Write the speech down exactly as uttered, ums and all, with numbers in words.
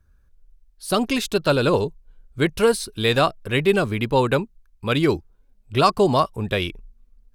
సంక్లిష్టతలలో విట్రస్ లేదా రెటీనా విడిపోవడం మరియు గ్లాకోమా ఉంటాయి.